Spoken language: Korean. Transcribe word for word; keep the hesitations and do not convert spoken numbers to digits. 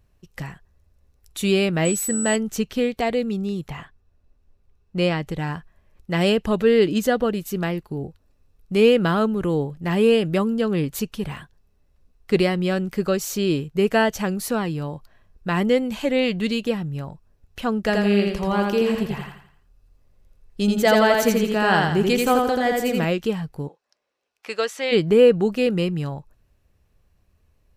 이까 주의 말씀만 지킬 따름이니이다. 내 아들아, 나의 법을 잊어버리지 말고 내 마음으로 나의 명령을 지키라. 그리하면 그것이 내가 장수하여 많은 해를 누리게 하며 평강을 더하게 하리라. 인자와 진리가 내게서 떠나지 말게 하고 그것을 내 목에 매며